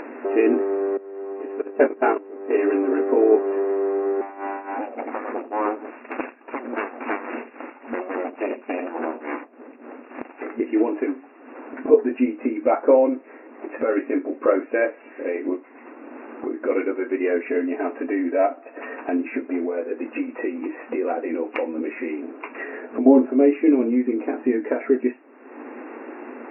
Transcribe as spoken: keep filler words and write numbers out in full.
in. It's the ten thousandth here in the report. If you want to put the G T back on, it's a very simple process. Uh, we've, we've got another video showing you how to do that, and you should be aware that the G T is still adding up on the machine. For more information on using Casio cash register